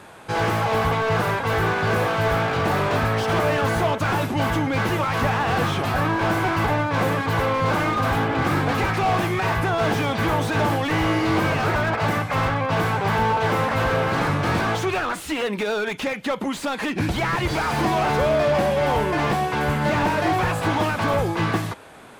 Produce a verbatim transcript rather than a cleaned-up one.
Je travaille en centrale pour tous mes petits braquages. À quatre heures du matin, je pionçais dans mon lit. Soudain la sirène gueule et quelqu'un pousse un cri. Y'a du baston dans la tôle. Y'a du baston dans la tôle.